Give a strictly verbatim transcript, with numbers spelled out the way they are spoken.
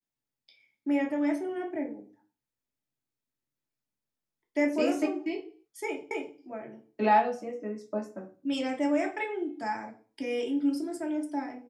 Mira, te voy a hacer una pregunta. ¿Te Sí, puedo sí, con- sí. Sí, sí, bueno. Claro, sí, estoy dispuesta. Mira, te voy a preguntar, que incluso me salió hasta